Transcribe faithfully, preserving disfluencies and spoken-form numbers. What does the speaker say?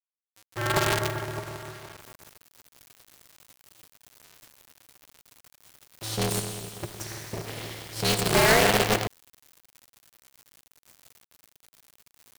She's very